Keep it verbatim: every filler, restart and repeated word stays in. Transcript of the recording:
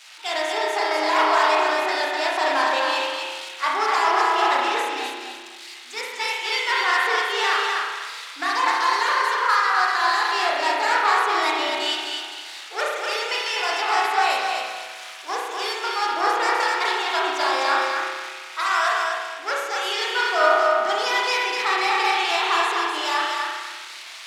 क्या रसूल सल्लल्लाहु अलैहि वसल्लम यह फरमाते हैं, अबू दाऊद की हदीस में, जिसने इल्म हासिल किया मगर अल्लाह सुब्हानहु व तआला की रज़ा हासिल नहीं की, उस इल्म की वजह से उस इल्म को दूसरों तक नहीं पहुंचाया और उस इल्म को दुनिया के दिखाने के लिए हासिल किया,